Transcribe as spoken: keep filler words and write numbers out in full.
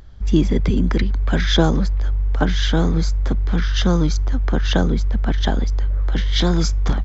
выйди из этой игры, пожалуйста, пожалуйста, пожалуйста, пожалуйста, пожалуйста, пожалуйста.